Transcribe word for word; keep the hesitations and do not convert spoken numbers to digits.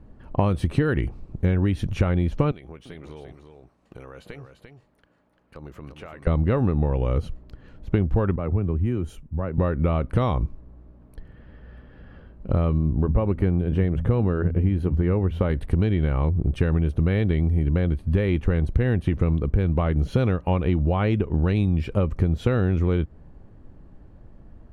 on security and recent Chinese funding, which seems a little, seems a little interesting, interesting, coming from the Chi-Com government, more or less. It's being reported by Wendell Hughes, Breitbart dot com. Um, Republican James Comer, he's of the Oversight Committee now. The chairman is demanding, he demanded today, transparency from the Penn Biden Center on a wide range of concerns related